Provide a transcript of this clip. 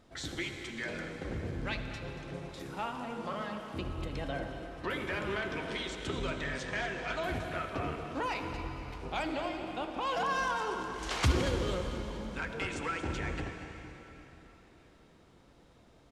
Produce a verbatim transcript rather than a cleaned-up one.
Feet together. Right. Tie my feet together. Bring that mantelpiece to the desk and anoint the pole. Right. Anoint the pole. That is right, Jack.